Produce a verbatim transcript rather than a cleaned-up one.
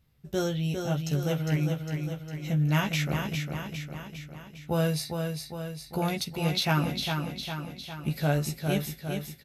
ability of delivering him naturally was was was going to be a challenge because if